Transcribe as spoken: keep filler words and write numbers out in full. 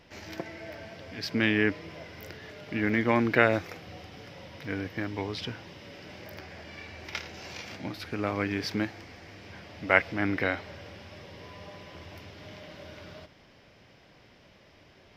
इसमें ये यूनिकॉर्न का है, ये देखें बोस्ट है। उसके अलावा ये इसमें बैटमैन का है।